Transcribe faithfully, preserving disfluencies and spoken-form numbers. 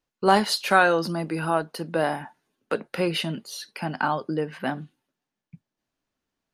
Life's trials may be hard to bear, but patience can outlive them.